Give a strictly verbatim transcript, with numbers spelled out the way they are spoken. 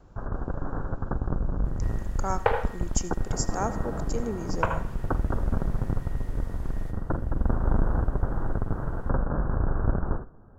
как включить приставку к телевизору.